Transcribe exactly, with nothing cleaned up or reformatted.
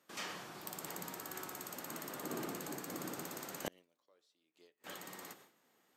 And the closer you get